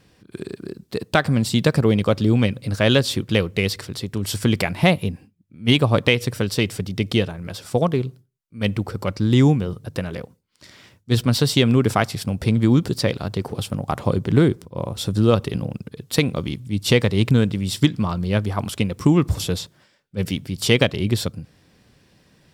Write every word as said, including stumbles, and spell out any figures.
der kan man sige, der kan du egentlig godt leve med en, en relativt lav datakvalitet. Du vil selvfølgelig gerne have en mega høj datakvalitet, fordi det giver dig en masse fordele, men du kan godt leve med, at den er lav. Hvis man så siger, at nu er det faktisk nogle penge, vi udbetaler, og det kunne også være nogle ret høje beløb, og så videre, det er nogle ting, og vi, vi tjekker det ikke nødvendigvis vildt meget mere. Vi har måske en approval-proces, men vi, vi tjekker det ikke sådan